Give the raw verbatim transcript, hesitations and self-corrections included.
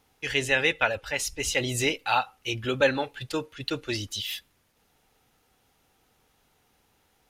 réservé par la presse spécialisée à est globalement plutôt plutôt positif.